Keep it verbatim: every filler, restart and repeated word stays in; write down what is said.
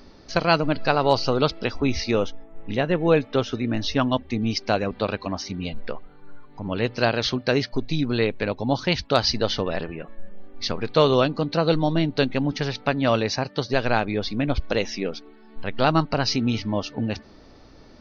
cerrado en el calabozo de los prejuicios y le ha devuelto su dimensión optimista de autorreconocimiento. Como letra resulta discutible, pero como gesto ha sido soberbio. Y sobre todo ha encontrado el momento en que muchos españoles, hartos de agravios y menosprecios, reclaman para sí mismos un